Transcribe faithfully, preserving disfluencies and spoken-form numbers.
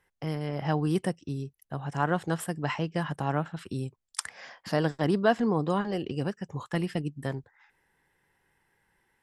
آه، هويتك ايه؟ لو هتعرف نفسك بحاجة هتعرفها في ايه؟ فالغريب بقى في الموضوع ان الاجابات كانت مختلفة جدا.